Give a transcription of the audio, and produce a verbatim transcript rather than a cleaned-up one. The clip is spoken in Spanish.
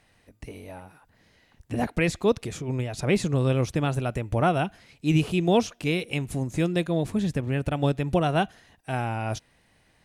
de, uh, de Dak Prescott, que es uno, ya sabéis, es uno de los temas de la temporada, y dijimos que en función de cómo fuese este primer tramo de temporada, uh,